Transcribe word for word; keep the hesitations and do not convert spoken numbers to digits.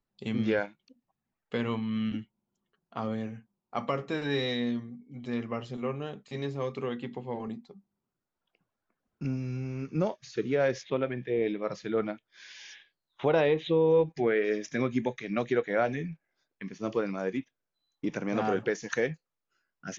Em, Ya. pero, mm, a ver, aparte de, del Barcelona, ¿tienes a otro equipo favorito? Mm, no, sería solamente el Barcelona. Fuera de eso, pues tengo equipos que no quiero que ganen, empezando por el Madrid y terminando por el Claro. P S G.